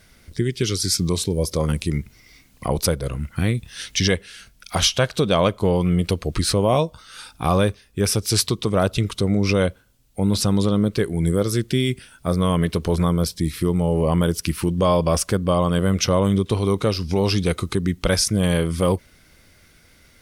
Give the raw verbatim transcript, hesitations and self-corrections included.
Ty viete, že si sa doslova stal nejakým outsiderom, hej? Čiže až takto ďaleko on mi to popisoval, ale ja sa cez toto vrátim k tomu, že ono samozrejme tie univerzity, a znova my to poznáme z tých filmov americký futbal, basketbal a neviem čo, ale oni do toho dokážu vložiť ako keby presne veľkú